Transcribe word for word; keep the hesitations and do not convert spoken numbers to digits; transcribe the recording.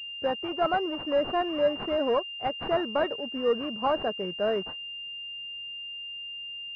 प्रतिगमन विश्लेषण लेल सेहो एक्सेल बड़ उपयोगी भऽ सकैत अछि।